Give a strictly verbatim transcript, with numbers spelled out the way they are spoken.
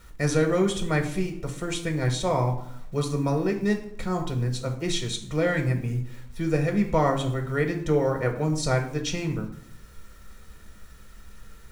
As I rose to my feet, the first thing I saw was the malignant countenance of Ishis glaring at me through the heavy bars of a grated door at one side of the chamber.